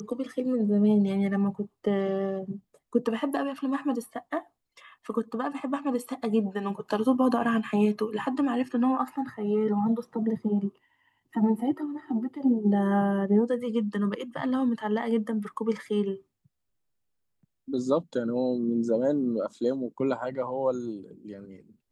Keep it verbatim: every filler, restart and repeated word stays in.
ركوب الخيل من زمان، يعني لمّا كنت كنت باحب أوي أفلام أحمد السقا، فكنت بقى باحب أحمد السقا جدًا، وكنت على طول باقعد أقرا عن حياته، لحد ما عرفت إن هو أصلًا خيّال وعنده اسطبل خيل، فمن ساعتها وأنا حبيت ال الرياضة دي جدًا، وبقيت بقى اللي هو متعلقة جدًا بركوب الخيل. بالظبط، يعني هو من زمان أفلامه وكل حاجة، هو ال... يعني